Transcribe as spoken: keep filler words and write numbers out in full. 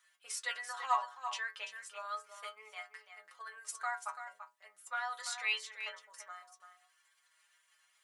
He stood in the hall, jerking his long, thin neck and pulling the scarf off him, and smiled a strange and pitiful smile.